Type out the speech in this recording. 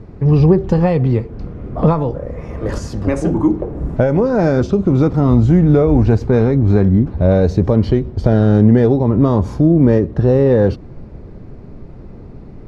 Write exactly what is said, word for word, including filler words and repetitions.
Vous jouez très bien. Bravo. Merci beaucoup. Merci beaucoup. Euh, moi, euh, je trouve que vous êtes rendu là où j'espérais que vous alliez. Euh, c'est punché. C'est un numéro complètement fou, mais très... Euh,